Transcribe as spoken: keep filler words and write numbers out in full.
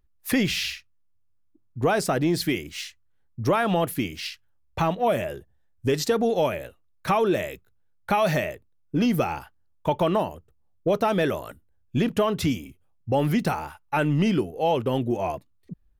fish, dry sardines fish, dry mud fish, palm oil, vegetable oil, cow leg, cow head, liver, coconut, watermelon, Lipton tea, Bonvita, and Milo all don't go up.